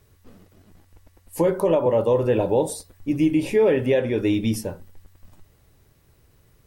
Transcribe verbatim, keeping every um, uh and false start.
Fue colaborador de "La Voz" y dirigió el "Diario de Ibiza".